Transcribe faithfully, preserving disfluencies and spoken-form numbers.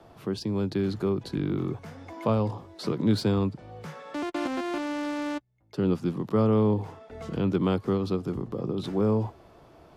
First thing you want to do is go to File, select New Sound, turn off the vibrato and the macros of the vibrato as well.